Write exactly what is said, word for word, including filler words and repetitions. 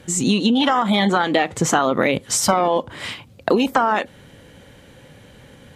You, you need all hands on deck to celebrate. So we thought